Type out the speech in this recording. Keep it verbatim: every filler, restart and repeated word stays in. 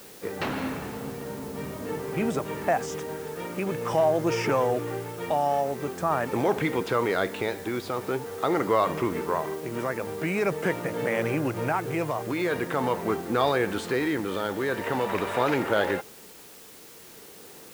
He was a pest. He would call the show all the time. The more people tell me I can't do something, I'm gonna go out and prove you wrong. He was like a bee at a picnic, man. He would not give up. We had to come up with, not only the stadium design, we had to come up with a funding package.